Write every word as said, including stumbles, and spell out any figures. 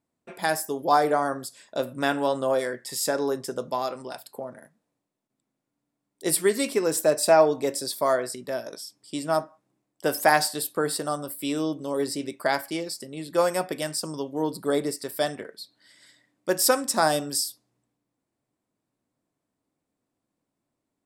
past the wide arms of Manuel Neuer to settle into the bottom left corner. It's ridiculous that Saul gets as far as he does. He's not the fastest person on the field, nor is he the craftiest, and he's going up against some of the world's greatest defenders. But sometimes